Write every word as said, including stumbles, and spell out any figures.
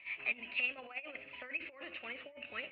and came away with a thirty-four to twenty-four point